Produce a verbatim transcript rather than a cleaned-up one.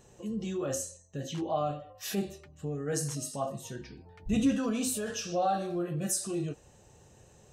in the U S that you are fit for a residency spot in surgery? Did you do research while you were in med school in your